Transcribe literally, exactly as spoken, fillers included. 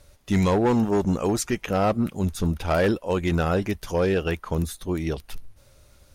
Die Mauern wurden ausgegraben und zum Teil originalgetreu rekonstruiert.